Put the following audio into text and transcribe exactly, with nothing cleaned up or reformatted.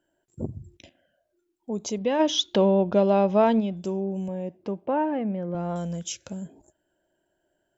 У тебя что голова не думает тупая миланочка